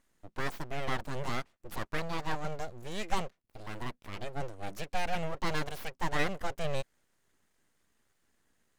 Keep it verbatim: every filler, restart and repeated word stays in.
ಉಪವಾಸ ಮಾಡ್ತಂದ್ರೆ ಜಪಾನ್ಯಾಗ ಒಂದು ವೀಗನ್ ಇಲ್ಲಾಂದ್ರೆ ಕಡೆಗೊಂದು ವೆಜಿಟೇರಿಯನ್ ಊಟನಾದ್ರೂ ಸಿಗ್ತದ ಅನ್ಕೋತೀನಿ.